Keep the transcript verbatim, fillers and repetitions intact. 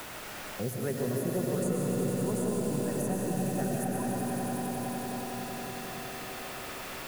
Es reconocido por ser un virtuoso y versátil guitarrista.